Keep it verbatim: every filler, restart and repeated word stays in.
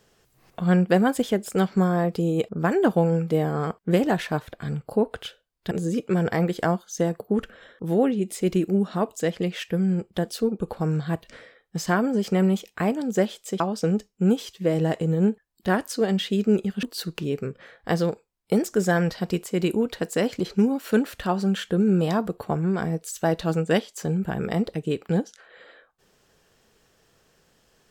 Und wenn man sich jetzt nochmal die Wanderung der Wählerschaft anguckt, dann sieht man eigentlich auch sehr gut, wo die C D U hauptsächlich Stimmen dazu bekommen hat. Es haben sich nämlich einundsechzigtausend NichtwählerInnen dazu entschieden, ihre Stimme zu geben. Also insgesamt hat die C D U tatsächlich nur fünftausend Stimmen mehr bekommen als zweitausendsechzehn beim Endergebnis.